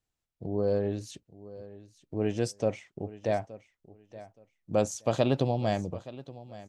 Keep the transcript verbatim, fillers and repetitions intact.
وريج... وريجستر وبتاع. بس فخليتهم هم يعملوا.